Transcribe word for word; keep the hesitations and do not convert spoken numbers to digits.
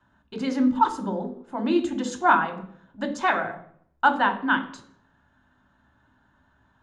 It is impossible for me to describe the terror of that night.